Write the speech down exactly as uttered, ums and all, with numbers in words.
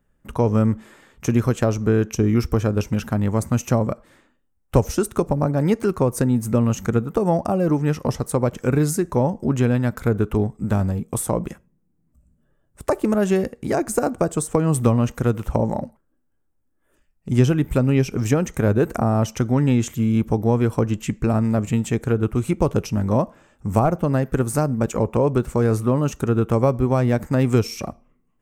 czyli chociażby czy już posiadasz mieszkanie własnościowe. To wszystko pomaga nie tylko ocenić zdolność kredytową, ale również oszacować ryzyko udzielenia kredytu danej osobie. W takim razie, jak zadbać o swoją zdolność kredytową? Jeżeli planujesz wziąć kredyt, a szczególnie jeśli po głowie chodzi Ci plan na wzięcie kredytu hipotecznego, warto najpierw zadbać o to, by Twoja zdolność kredytowa była jak najwyższa.